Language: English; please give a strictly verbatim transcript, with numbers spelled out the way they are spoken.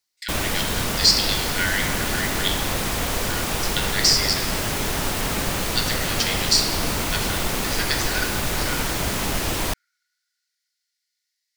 coming up. They still have a very, very pretty for the next season. Nothing really changes.